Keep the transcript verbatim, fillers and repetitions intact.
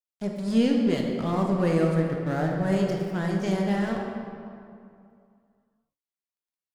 Have you been all the way over to Broadway to find that out?